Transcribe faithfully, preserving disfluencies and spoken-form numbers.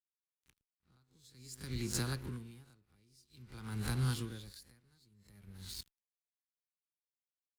Ha d'aconseguir estabilitzar l'economia del país implementant mesures externes i internes.